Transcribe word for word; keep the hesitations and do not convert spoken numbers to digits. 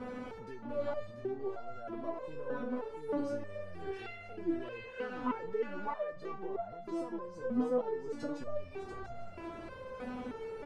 Didn't know how to do all of that about, you know, you know, anyway, I didn't want to jump on, but for some reason, nobody was touching me.